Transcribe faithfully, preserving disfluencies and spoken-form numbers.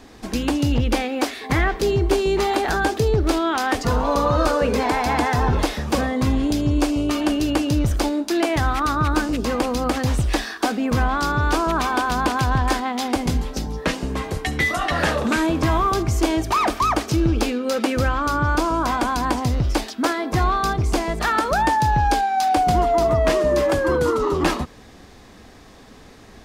B-Day, happy B-Day, Abiwat, oh yeah. Feliz cumpleaños, Abiwat. My dog says to you, Abiwat. My dog says, ah, woo!